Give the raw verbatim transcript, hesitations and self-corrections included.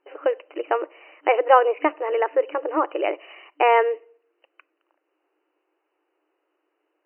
så sjukt liksom, vad är det för dragningskraft den här lilla fyrkanten har till er. Um,